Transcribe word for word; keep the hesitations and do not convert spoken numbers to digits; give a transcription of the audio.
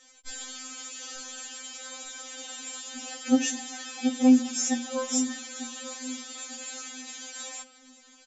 Может, это и не согласна.